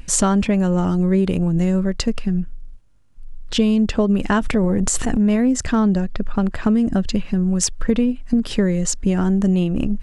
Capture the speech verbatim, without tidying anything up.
sauntering along reading when they overtook him. Jane told me afterwards that Mary's conduct upon coming up to him was pretty and curious beyond the naming.